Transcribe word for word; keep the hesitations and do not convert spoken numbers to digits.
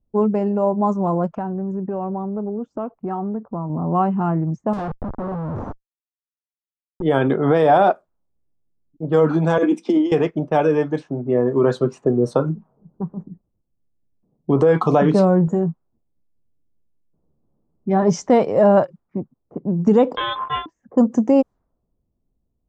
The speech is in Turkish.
Olur belli olmaz valla, kendimizi bir ormanda bulursak yandık valla. Vay halimize, hayatta kalamayız. Yani veya gördüğün her bitkiyi yiyerek intihar edebilirsin yani uğraşmak istemiyorsan. Bu da kolay bir çözüm. Gördü. Ya işte e, direkt sıkıntı değil.